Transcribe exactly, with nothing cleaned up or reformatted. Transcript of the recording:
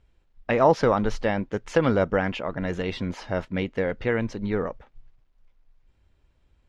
I also understand that similar branch organizations have made their appearance in Europe.